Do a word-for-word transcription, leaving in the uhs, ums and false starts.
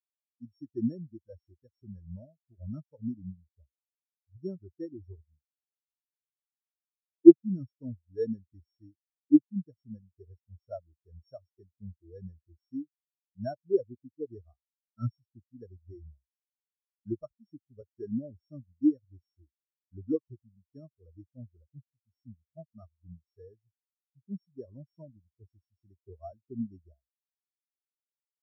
Il s'était même déplacé personnellement pour en informer les militants. Rien de tel aujourd'hui. Aucune instance du M L P C, aucune personnalité responsable qui a une charge quelconque au M L P C n'a appelé à voter Touadéra, insiste-t-il avec véhémence. Le parti se trouve actuellement au sein du B R D C, le bloc républicain pour la défense de la Constitution du trente mars deux mille seize, qui considère l'ensemble du processus électoral comme illégal.